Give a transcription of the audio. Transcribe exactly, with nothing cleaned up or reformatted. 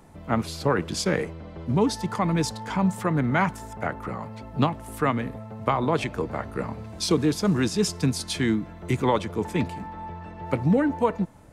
I'm sorry to say, most economists come from a math background, not from a biological background. So there's some resistance to ecological thinking. But more important,